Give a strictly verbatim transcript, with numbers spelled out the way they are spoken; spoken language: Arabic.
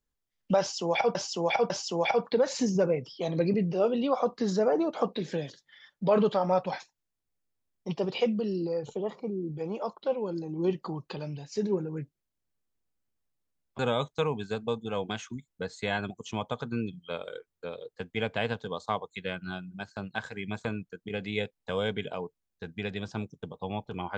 بس واحط بس واحط بس واحط بس الزبادي، يعني بجيب الدوابل دي واحط الزبادي وتحط الفراخ، برضو طعمها تحفه. انت بتحب الفراخ البانيه اكتر ولا الورك والكلام ده، صدر ولا ورك؟ اكتر اكتر، وبالذات برضه لو مشوي. بس يعني ما كنتش معتقد ان ال- التتبيله بتاعتها بتبقى صعبه كده. يعني أنا مثلا اخري مثلا التتبيله دي توابل، او التتبيله دي مثلا ممكن تبقى طماطم او